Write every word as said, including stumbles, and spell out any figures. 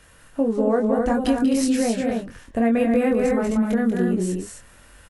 O Lord, wilt thou give me strength, that I may bear with mine infirmities?